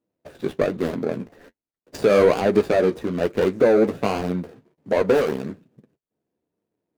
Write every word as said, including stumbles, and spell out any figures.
just by gambling. So I decided to make a goal to find Barbarian.